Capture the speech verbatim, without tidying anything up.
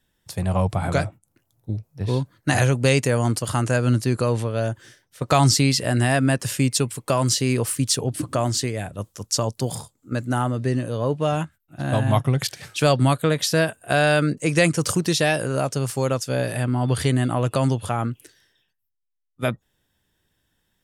wat we in Europa okay. hebben. Cool. Dus. Cool. Nou, dat is ook beter, want we gaan het hebben natuurlijk over uh, vakanties. En hè, met de fiets op vakantie of fietsen op vakantie. Ja, dat, dat zal toch met name binnen Europa... Uh, wel het makkelijkste. is wel het makkelijkste. Um, ik denk dat het goed is, hè, laten we voordat we helemaal beginnen en alle kanten op gaan. We